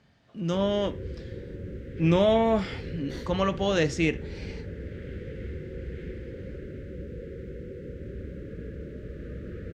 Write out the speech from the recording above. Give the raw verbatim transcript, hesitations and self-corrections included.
No, no, ¿cómo lo puedo decir?